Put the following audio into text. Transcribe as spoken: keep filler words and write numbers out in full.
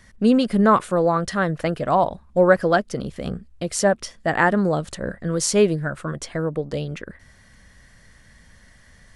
Mimi could not for a long time think at all, or recollect anything, except that Adam loved her and was saving her from a terrible danger.